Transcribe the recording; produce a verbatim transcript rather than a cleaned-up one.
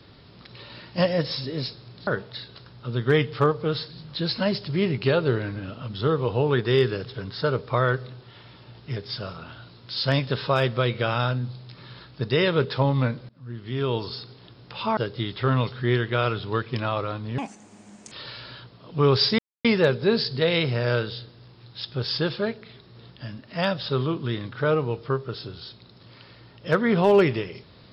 And it's, it's part of the great purpose. Just nice to be together and observe a holy day that's been set apart. It's uh, sanctified by God. The Day of Atonement reveals part that the eternal Creator God is working out on the earth. We'll see that this day has specific and absolutely incredible purposes. Every holy day